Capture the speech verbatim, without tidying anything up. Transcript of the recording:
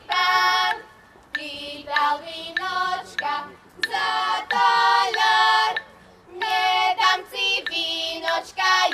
Pan mi dał winoczka za talar, nie dam ci winoczka.